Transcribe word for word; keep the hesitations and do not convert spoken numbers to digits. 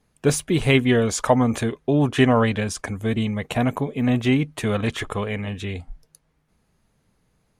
This behavior is common to all generators converting mechanical energy to electrical energy.